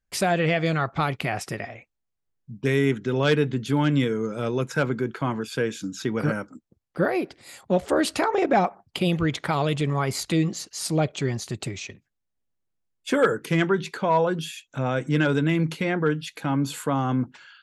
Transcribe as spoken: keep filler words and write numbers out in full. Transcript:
Excited to have you on our podcast today. Dave, delighted to join you. Uh, let's have a good conversation, see what Great. happens. Great. Well, first, tell me about Cambridge College and why students select your institution. Sure. Cambridge College, uh, you know, the name Cambridge comes from